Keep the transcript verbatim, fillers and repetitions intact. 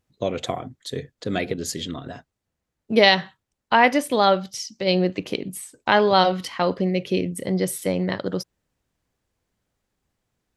a lot of time to to make a decision like that. Yeah. I just loved being with the kids. I loved helping the kids and just seeing that little